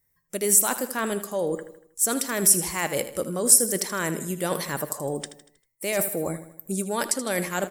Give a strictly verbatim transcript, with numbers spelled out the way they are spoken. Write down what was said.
But it's like a common cold. Sometimes you have it, but most of the time you don't have a cold. Therefore, you want to learn how to